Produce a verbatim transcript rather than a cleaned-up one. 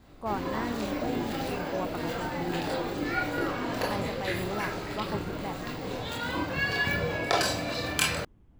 ก่อนหน้านี้ก็ยังเห็นเป็นตัวปกติดีใครจะไปรู้ล่ะว่าเขาคิดแบบไหน